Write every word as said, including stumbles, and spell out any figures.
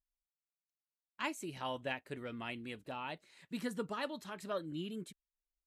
I see how that could remind me of God, because the Bible talks about needing to